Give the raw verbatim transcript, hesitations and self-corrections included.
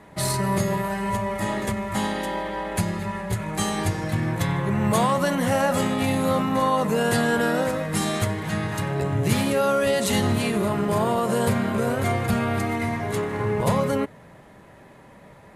So you're more than heaven, you are more than earth. In the origin, you are more than birth.